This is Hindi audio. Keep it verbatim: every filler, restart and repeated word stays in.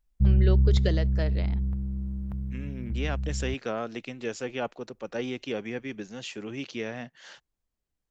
हम लोग कुछ गलत कर रहे हैं। हम्म ये आपने सही कहा, लेकिन जैसा कि आपको तो पता ही है कि अभी अभी बिजनेस शुरू ही किया है,